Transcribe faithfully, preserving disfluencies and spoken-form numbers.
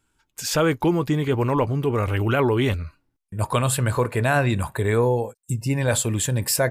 sabe cómo tiene que ponerlo a punto para regularlo bien. Nos conoce mejor que nadie, nos creó y tiene la solución exacta